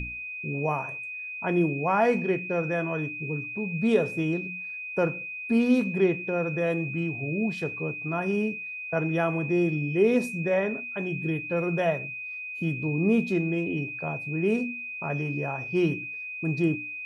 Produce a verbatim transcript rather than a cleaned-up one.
वाय आणि वाय greater than or equal to be असेल तर पी ग्रेटर दॅन बी होऊ शकत नाही, कारण यामध्ये लेस दॅन आणि ग्रेटर दॅन ही दोन्ही चिन्हे एकाच वेळी आलेली आहेत. म्हणजे